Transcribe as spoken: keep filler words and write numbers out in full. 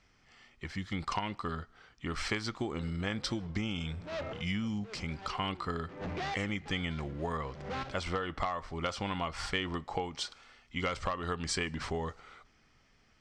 If you can conquer your physical and mental being, you can conquer anything in the world. That's very powerful. That's one of my favorite quotes. You guys probably heard me say it before.